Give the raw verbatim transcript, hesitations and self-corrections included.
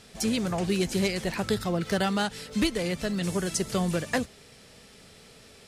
من عضوية هيئة الحقيقة والكرامة بداية من غرة سبتمبر.